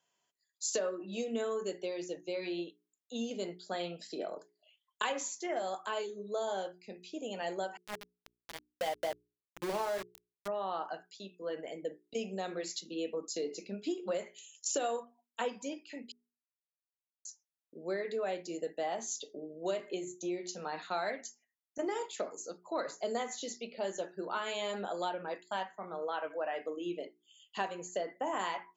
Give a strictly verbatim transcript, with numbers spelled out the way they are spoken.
So you know that there's a very even playing field. I still, I love competing, and I love that, that large draw of people and, and the big numbers to be able to, to compete with. So I did compete. Where do I do the best? What is dear to my heart? The naturals, of course. And that's just because of who I am, a lot of my platform, a lot of what I believe in. Having said that,